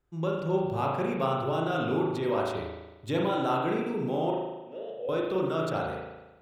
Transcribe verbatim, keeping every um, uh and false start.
સંબંધો ભાખરી બાંધવાના લોટ જેવા છે, જેમાં લાગણીનું મોં હોય તો ન ચાલે.